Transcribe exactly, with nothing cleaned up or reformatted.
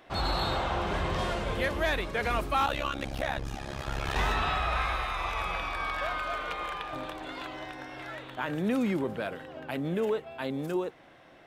Get ready. They're gonna follow you on the catch. I knew you were better. I knew it. I knew it.